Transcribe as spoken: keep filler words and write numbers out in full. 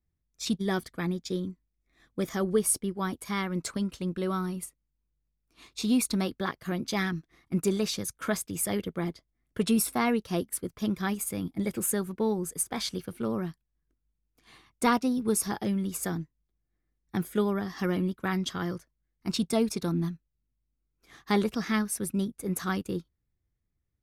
She loved Granny Jean, with her wispy white hair and twinkling blue eyes. She used to make blackcurrant jam and delicious crusty soda bread, produce fairy cakes with pink icing and little silver balls, especially for Flora. Daddy was her only son, and Flora her only grandchild, and she doted on them. Her little house was neat and tidy.